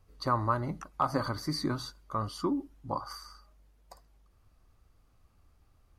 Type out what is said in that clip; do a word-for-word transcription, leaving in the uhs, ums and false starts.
John Money hace ejercicios con su voz.